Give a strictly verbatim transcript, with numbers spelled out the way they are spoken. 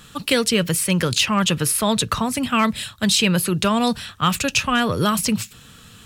not guilty of a single charge of assault causing harm on Seamus O'Donnell after a trial lasting